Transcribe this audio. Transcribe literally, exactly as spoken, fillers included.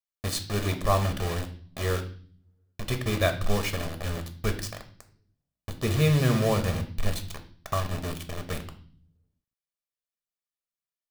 this Spridley promontory here, particularly that portion of it was quicksand. But to him no more than a test of controversial debate.